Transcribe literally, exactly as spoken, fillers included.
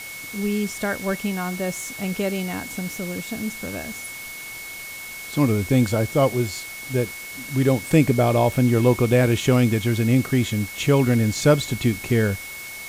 we start working on this and getting at some solutions for this. It's one of the things I thought was that we don't think about often. Your local data is showing that there's an increase in children in substitute care